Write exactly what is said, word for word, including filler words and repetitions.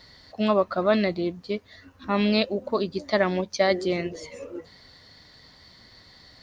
kunywa bakaba banarebye hamwe uko igitaramo cyagenze.